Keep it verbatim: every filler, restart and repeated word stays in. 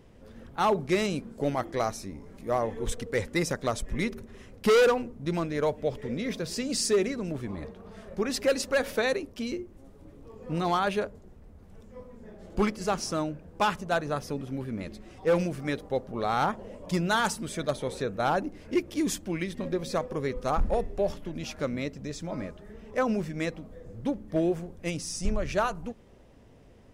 alguém como a classe, os que pertencem à classe política, queiram de maneira oportunista se inserir no movimento. Por isso que eles preferem que não haja politização, partidarização dos movimentos. É um movimento popular que nasce no seio da sociedade e que os políticos não devem se aproveitar oportunisticamente desse momento. É um movimento do povo em cima já do